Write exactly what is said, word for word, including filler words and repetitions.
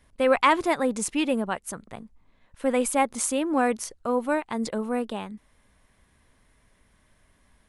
They were evidently disputing about something, for they said the same words over and over again.